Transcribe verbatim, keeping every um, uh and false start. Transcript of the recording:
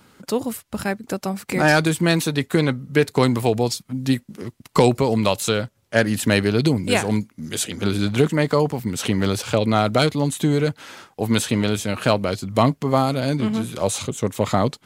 Toch? Of begrijp ik dat dan verkeerd? Nou ja, dus mensen die kunnen bitcoin bijvoorbeeld die kopen omdat ze er iets mee willen doen. Dus ja. om, misschien willen ze er drugs mee kopen, of misschien willen ze geld naar het buitenland sturen, of misschien willen ze hun geld buiten de bank bewaren, hè, mm-hmm. dus als een soort van goud.